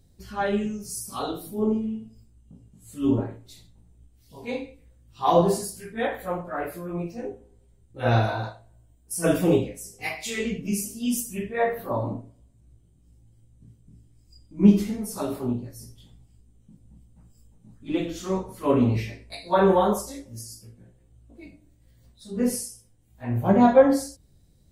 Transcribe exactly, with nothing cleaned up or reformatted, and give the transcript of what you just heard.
ethyl sulfonyl fluoride. Okay, how this is prepared? From trifluoromethane uh, sulfonic acid. Actually, this is prepared from methane sulfonic acid. Electrofluorination. One one step. This is prepared. Okay, so this, and what happens?